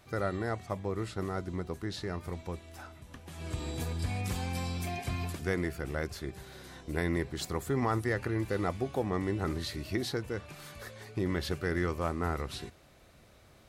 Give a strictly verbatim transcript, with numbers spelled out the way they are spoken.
νέα που θα μπορούσε να αντιμετωπίσει η ανθρωπότητα. Δεν ήθελα έτσι να είναι η επιστροφή μου. Αν διακρίνετε ένα μπούκομα, μην ανησυχήσετε, είμαι σε περίοδο ανάρρωση.